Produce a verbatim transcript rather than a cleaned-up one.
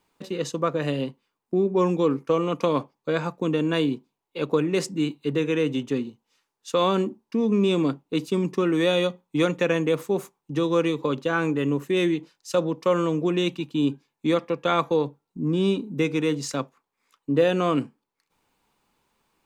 e subaka he ɓuuɓol ngol tolnoto ko e hakkunde nayi e ko lesɗi e degereji joyi. So on tuugnima e cimtol weeyo yontere nde fof jogori ko jangde no feewi sabu tolno nguleki ki yottotako ni degereji sappo. Nde noon